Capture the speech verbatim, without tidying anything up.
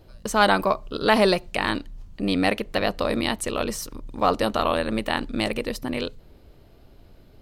saadaanko lähellekään niin merkittäviä toimia, että sillä olisi valtiontaloudelle mitään merkitystä, niin